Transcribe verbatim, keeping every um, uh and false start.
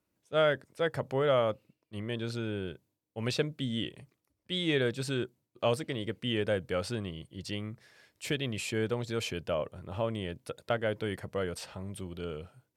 在在卡波维拉里面，就是我们先毕业，毕业了就是老师给你一个毕业带，表示你已经确定你学的东西都学到了，然后你也大概对于卡波维拉有长足的